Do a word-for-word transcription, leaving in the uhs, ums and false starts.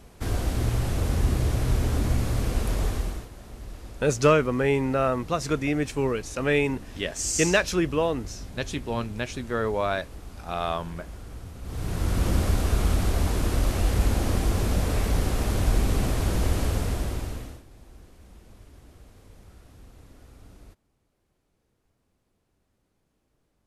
That's dope. I mean, um, plus you got the image for us. I mean, yes, you're naturally blonde. Naturally blonde, naturally very white. Um,